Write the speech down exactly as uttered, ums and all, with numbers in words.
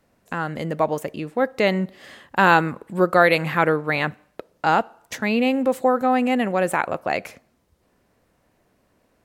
um, in the bubbles that you've worked in um, regarding how to ramp up training before going in, and what does that look like?